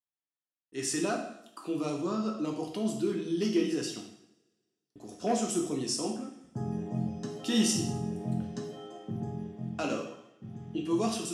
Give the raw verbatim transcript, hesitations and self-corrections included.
Et c'est là qu'on va avoir l'importance de l'égalisation. Donc on reprend sur ce premier sample, qui est ici. Alors, on peut voir sur ce